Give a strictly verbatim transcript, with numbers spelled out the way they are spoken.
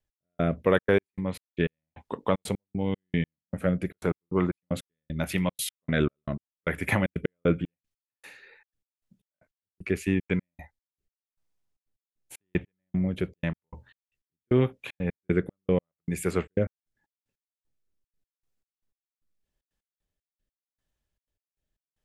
Ah, por acá decimos que cu- cuando somos muy, muy fanáticos del fútbol, decimos que nacimos con el balón prácticamente pegado al pie. Que sí, tiene mucho tiempo. ¿Tú qué- desde cuándo aprendiste a surfear?